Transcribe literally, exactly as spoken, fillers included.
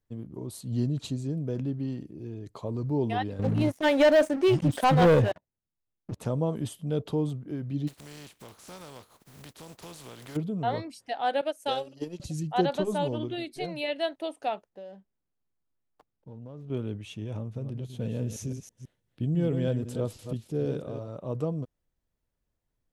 O yeni çizin belli bir e, kalıbı olur Yani bu yani. insan yarası değil ki Üstüne kanatı. e, tamam, üstüne toz e, birikmiş. Baksana bak, bir ton toz var, gördün mü Tamam bak. işte araba Yani savru yeni çizikte araba toz mu olur savrulduğu için ya? yerden toz kalktı. Olmaz böyle bir şey ya hanımefendi, lütfen. Yani siz, bilmiyorum yani, trafikte a, adam mı